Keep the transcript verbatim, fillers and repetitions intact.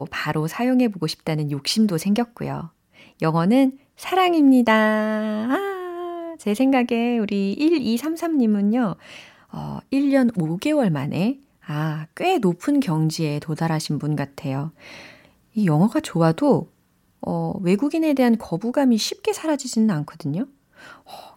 바로 사용해보고 싶다는 욕심도 생겼고요. 영어는 사랑입니다. 아, 제 생각에 우리 일이삼삼님은요. 어, 일 년 오 개월 만에 아, 꽤 높은 경지에 도달하신 분 같아요. 이 영어가 좋아도 어, 외국인에 대한 거부감이 쉽게 사라지지는 않거든요. 어,